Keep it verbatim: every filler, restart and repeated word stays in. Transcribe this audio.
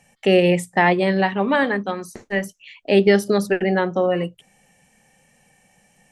que está allá en La Romana, entonces ellos nos brindan todo el equipo.